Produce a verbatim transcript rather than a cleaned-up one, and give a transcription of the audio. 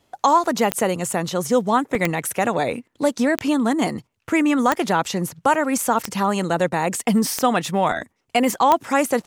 All the jet-setting essentials you'll want for your next getaway, like European linen, premium luggage options, buttery soft Italian leather bags, and so much more. And is all priced at